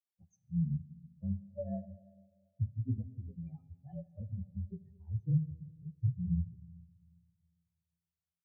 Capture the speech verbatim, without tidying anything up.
das Team. Und äh, wie gesagt, diese Nerven, da jetzt heute noch nicht erreiche,